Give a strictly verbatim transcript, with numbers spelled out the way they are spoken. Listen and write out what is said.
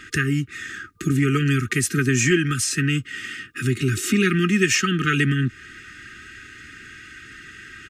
Taille pour violon et orchestre de Jules Massenet avec la Philharmonie de chambre allemande.